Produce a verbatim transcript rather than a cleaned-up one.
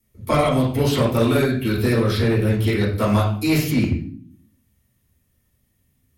Paramount Plusalta löytyy Taylor Sheridanin kirjoittama Esi